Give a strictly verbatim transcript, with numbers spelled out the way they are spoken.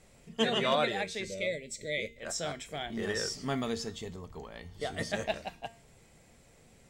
No, you get actually scared. It's great. It's so much fun. It yes. is. My mother said she had to look away. Yeah.